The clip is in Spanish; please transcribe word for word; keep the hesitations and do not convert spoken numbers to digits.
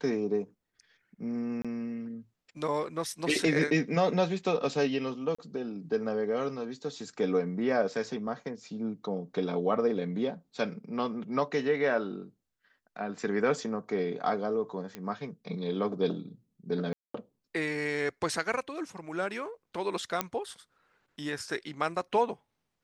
te diré? Mm, No, no, no y- y- sé. y no, no has visto, o sea, y en los logs del, del navegador no has visto si es que lo envía, o sea, esa imagen sí como que la guarda y la envía. O sea, no, no que llegue al, al servidor, sino que haga algo con esa imagen en el log del, del navegador. Eh, pues agarra todo el formulario, todos los campos, y este, y manda todo.